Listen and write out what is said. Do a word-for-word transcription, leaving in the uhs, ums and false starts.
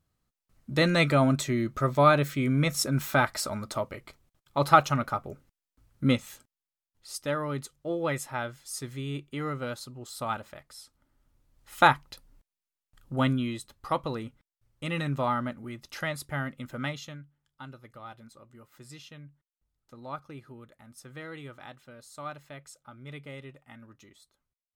Then they're going to provide a few myths and facts on the topic. I'll touch on a couple. Myth. Steroids always have severe irreversible side effects. Fact. When used properly, in an environment with transparent information, under the guidance of your physician, the likelihood and severity of adverse side effects are mitigated and reduced.